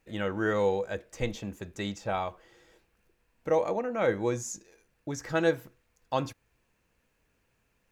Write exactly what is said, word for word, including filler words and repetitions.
you know, real attention for detail. But I, I want to know, was was kind of entre-